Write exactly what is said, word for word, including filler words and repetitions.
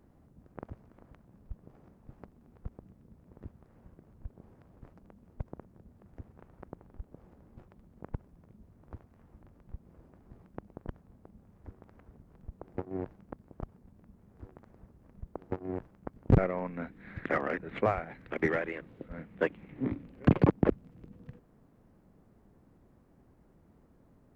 Out on the, all right, the fly. I'll be right in. All right. Thank you.